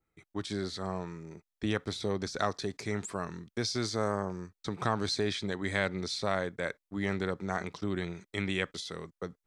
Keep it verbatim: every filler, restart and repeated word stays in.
which is um the episode this outtake came from. This is um some conversation that we had on the side that we ended up not including in the episode, but